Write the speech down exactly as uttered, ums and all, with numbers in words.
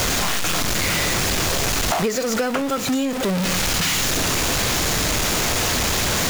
Без разговоров нету.